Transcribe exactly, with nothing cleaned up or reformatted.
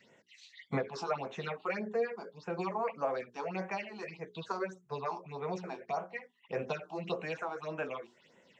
Me puse la mochila al frente, me puse el gorro, lo aventé a una calle y le dije, tú sabes, nos, vamos, nos vemos en el parque, en tal punto, tú ya sabes dónde lo vi.